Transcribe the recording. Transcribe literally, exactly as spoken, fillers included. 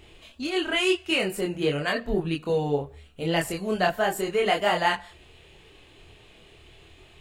y el rey, que encendieron al público. En la segunda fase de la gala,